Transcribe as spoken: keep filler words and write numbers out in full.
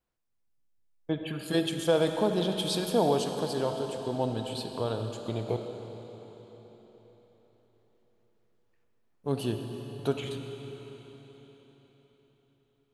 Mais tu le fais, tu le fais avec quoi déjà? Tu sais le faire? Ou à chaque fois c'est genre toi tu commandes mais tu sais pas là, tu connais pas. Ok. Toi tu.